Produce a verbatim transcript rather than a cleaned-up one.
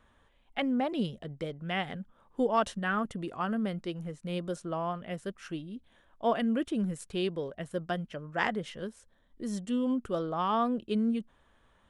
and many a dead man who ought now to be ornamenting his neighbour's lawn as a tree, or enriching his table as a bunch of radishes, is doomed to a long inu-